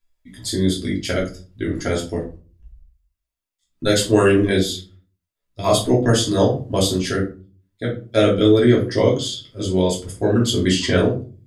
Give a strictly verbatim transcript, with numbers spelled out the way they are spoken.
Continuously checked during transport. Next warning is the hospital personnel must ensure compatibility of drugs as well as performance of each channel.